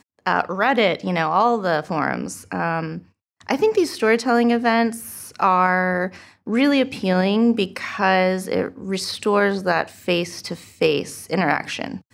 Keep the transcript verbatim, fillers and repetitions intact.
uh, Reddit, you know, all the forums. Um, I think these storytelling events are really appealing because it restores that face-to-face interaction.